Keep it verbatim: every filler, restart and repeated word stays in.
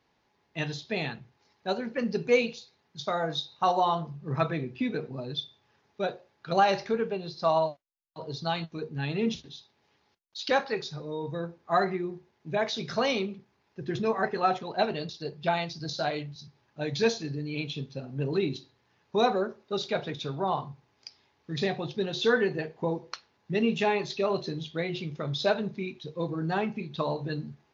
and a span. Now, there's been debates as far as how long or how big a cubit was, but Goliath could have been as tall as nine foot nine inches. Skeptics, however, argue, have actually claimed that there's no archaeological evidence that giants of this size uh, existed in the ancient uh, Middle East. However, those skeptics are wrong. For example, it's been asserted that, quote, many giant skeletons ranging from seven feet to over nine feet tall have been